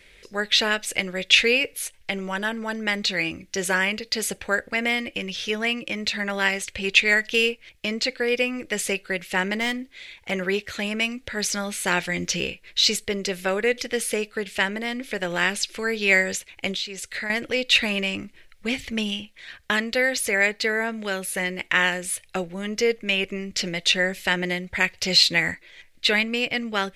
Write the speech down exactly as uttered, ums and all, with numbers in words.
workshops and retreats, and one-on-one mentoring designed to support women in healing internalized patriarchy, integrating the sacred feminine, and reclaiming personal sovereignty. She's been devoted to the sacred feminine for the last four years, and she's currently training with me under Sarah Durham Wilson as a wounded maiden to mature feminine practitioner. Join me in welcoming